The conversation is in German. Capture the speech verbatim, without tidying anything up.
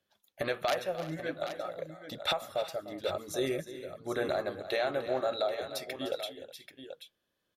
Eine weitere Mühlenanlage, die Paffrather Mühle am See, wurde in eine moderne Wohnanlage integriert.